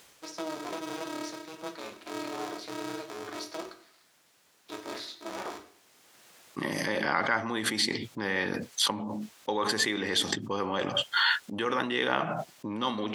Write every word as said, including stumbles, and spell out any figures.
Esto me parece muy ese tipo que, que lleva simplemente como un restock y pues bueno. Eh, acá es muy difícil, eh, son poco accesibles esos tipos de modelos. Jordan llega, no mucho